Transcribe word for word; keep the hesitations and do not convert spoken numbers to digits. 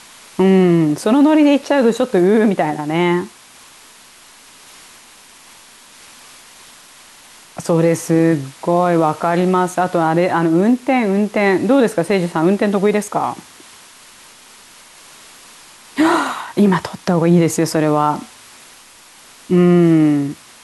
うん、そのノリで行っちゃうとちょっとうーみたいなね。それすっごいわかります。あとあれ、あの、運転、運転。どうですか、せいじさん、運転得意ですか？今取った方がいいですよ、それは。うん。